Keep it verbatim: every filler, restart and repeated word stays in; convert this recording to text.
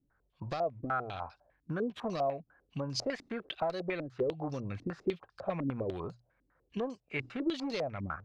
बा बा नों फुङाव मोनसे शिफ्ट आरो बेलासियाव गुबुन मोनसे शिफ्ट खामानि मावो नों एसेबो जिराया नामा